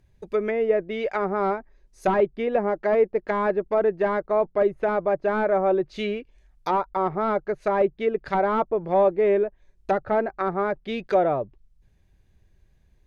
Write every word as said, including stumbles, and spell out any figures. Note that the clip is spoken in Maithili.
रूपमे यदि अहाँ साइकिल हँकैत काज पर जा कऽ पैसा बचा रहल छी आ अहाँक साइकिल खराप भऽ गेल तखन अहाँ की करब?